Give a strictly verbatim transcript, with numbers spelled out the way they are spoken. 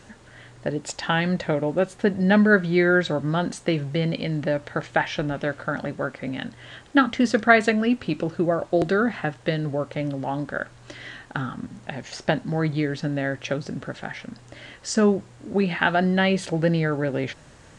that it's time total. That's the number of years or months they've been in the profession that they're currently working in. Not too surprisingly, people who are older have been working longer. Um, have spent more years in their chosen profession. So we have a nice linear relation.